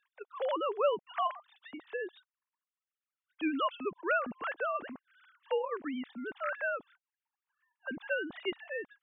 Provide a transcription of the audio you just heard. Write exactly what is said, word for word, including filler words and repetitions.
The corner well past, he says. Do not look round, my darling, for a reason that I have, and turns his head.